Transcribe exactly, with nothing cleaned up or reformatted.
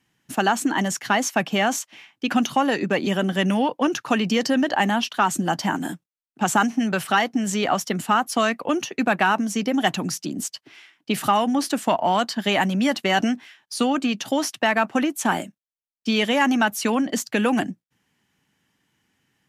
Verlassen eines Kreisverkehrs die Kontrolle über ihren Renault und kollidierte mit einer Straßenlaterne. Passanten befreiten sie aus dem Fahrzeug und übergaben sie dem Rettungsdienst. Die Frau musste vor Ort reanimiert werden, so die Trostberger Polizei. Die Reanimation ist gelungen.